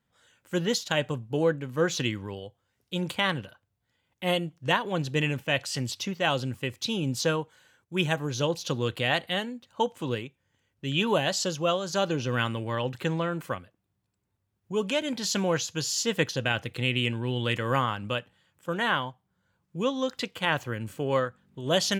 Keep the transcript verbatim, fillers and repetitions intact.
for this type of board diversity rule in Canada. And that one's been in effect since two thousand fifteen, so we have results to look at, and hopefully, the U S as well as others around the world can learn from it. We'll get into some more specifics about the Canadian rule later on, but for now, we'll look to Catherine for lesson